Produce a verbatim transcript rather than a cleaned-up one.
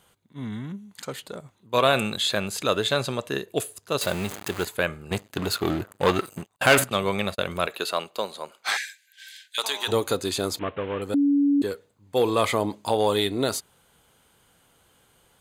Mm, kanske det. Bara en känsla. Det känns som att det är ofta så här nittio plus fem, nittio plus sju. Och hälften av gångerna så är det Marcus Antonsson. Jag tycker dock att det känns som att det har varit väldigt bollar som har varit inne.